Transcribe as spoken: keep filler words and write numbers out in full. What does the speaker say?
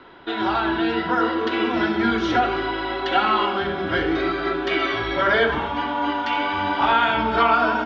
Thy neighbor when you shut down in pain. But if I'm gonna